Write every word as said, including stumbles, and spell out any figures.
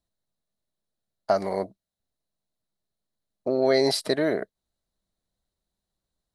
あの、応援してる